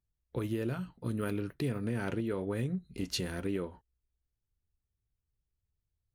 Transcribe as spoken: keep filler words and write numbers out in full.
Oyela onywalo lutinone aryo weng i ceng aryo.